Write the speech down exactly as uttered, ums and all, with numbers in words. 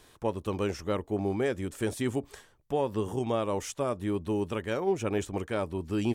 Pode também jogar como médio defensivo. Pode rumar ao Estádio do Dragão, já neste mercado de